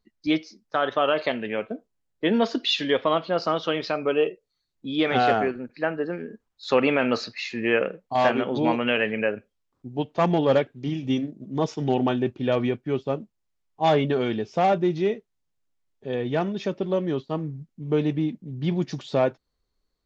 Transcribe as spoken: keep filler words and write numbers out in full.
diyet tarifi ararken de gördüm. Dedim nasıl pişiriliyor falan filan, sana sorayım, sen böyle iyi yemek He. yapıyordun filan dedim. Sorayım hem nasıl pişiriliyor. Abi senden bu uzmanlığını öğreneyim dedim. bu tam olarak bildiğin nasıl normalde pilav yapıyorsan aynı öyle. Sadece e, yanlış hatırlamıyorsam böyle bir bir buçuk saat